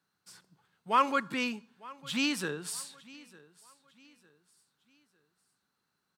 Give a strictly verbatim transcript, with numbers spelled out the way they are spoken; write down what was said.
One would be Jesus,